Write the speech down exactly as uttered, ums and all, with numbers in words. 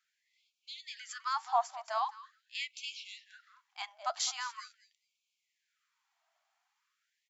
Queen Elizabeth Hospital, A M K 学 and Berkshire Road.